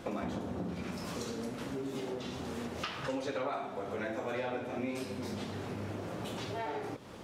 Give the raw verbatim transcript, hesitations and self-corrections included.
Más. ¿Cómo se trabaja? Pues con estas variables también.